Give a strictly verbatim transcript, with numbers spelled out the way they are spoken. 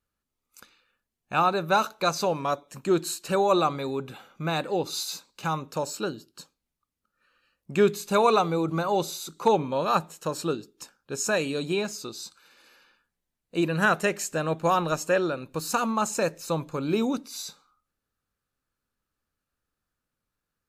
Ja, det verkar som att Guds tålamod med oss kan ta slut. Guds tålamod med oss kommer att ta slut. Det säger Jesus i den här texten och på andra ställen. På samma sätt som på Lots